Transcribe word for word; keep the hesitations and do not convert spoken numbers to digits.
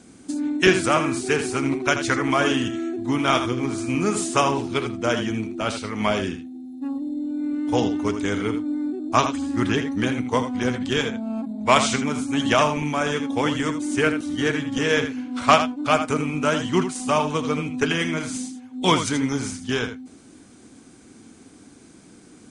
Ezan sesin kaçırmay, günahınızını salgırdayın taşırmay. Kol koterip, ak yürek men köklerge, başınızını yalmayı koyup sert yerge, hak katında yurt sağlığın tileniz özünüzge.